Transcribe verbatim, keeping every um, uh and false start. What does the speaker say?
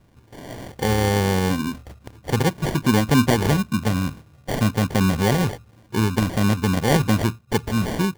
Euh, c'est vrai que c'était un thème pas grand dans son thème de mariage, et dans son acte de mariage, donc j'ai peut-être ici